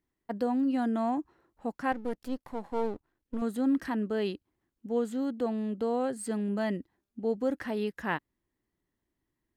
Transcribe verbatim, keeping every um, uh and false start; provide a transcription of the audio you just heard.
आदं यन हखारबोतिखहौ नजुनखानबै बजु दंदजोंमोन बबोरखायिखा।